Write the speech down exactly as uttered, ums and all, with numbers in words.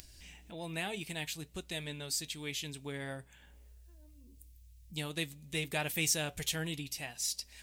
And well, now you can actually put them in those situations where, you know, they've they've got to face a paternity test,